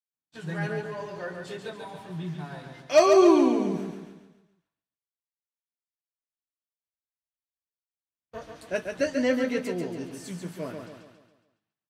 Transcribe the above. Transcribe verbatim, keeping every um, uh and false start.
Just ran over all the gardeners. Hit them all from behind. Oh! That, that, that never gets old. It's super fun.